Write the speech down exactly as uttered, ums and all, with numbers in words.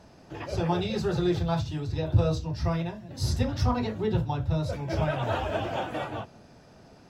So my New Year's resolution last year was to get a personal trainer. Still trying to get rid of my personal trainer.